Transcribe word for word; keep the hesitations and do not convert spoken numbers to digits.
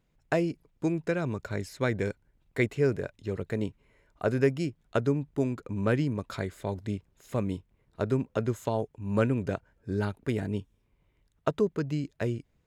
ꯑꯩ ꯄꯨꯡ ꯇꯔꯥ ꯃꯈꯥꯏ ꯁ꯭ꯋꯥꯏꯗ ꯀꯩꯊꯦꯜꯗ ꯌꯧꯔꯛꯀꯅꯤ ꯑꯗꯨꯗꯒꯤ ꯑꯗꯨꯝ ꯄꯨꯡ ꯃꯔꯤ ꯃꯈꯥꯏ ꯐꯥꯎꯗꯤ ꯐꯝꯃꯤ ꯑꯗꯨꯝ ꯑꯗꯨꯐꯥꯎ ꯃꯅꯨꯡꯗ ꯂꯥꯛꯄ ꯌꯥꯅꯤ ꯑꯇꯣꯞꯄꯗꯤ ꯑꯩ